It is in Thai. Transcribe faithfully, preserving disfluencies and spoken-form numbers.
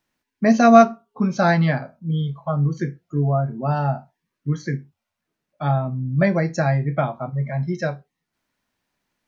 ไม่ทราบว่าคุณทรายเนี่ยมีความรู้สึกกลัวหรือว่ารู้สึกไม่ไว้ใจหรือเปล่าครับในการที่จะ